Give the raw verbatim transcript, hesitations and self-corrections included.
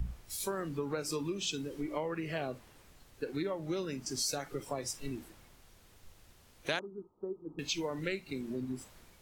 firm the resolution that we already have, that we are willing to sacrifice anything. That is a statement that you are making when you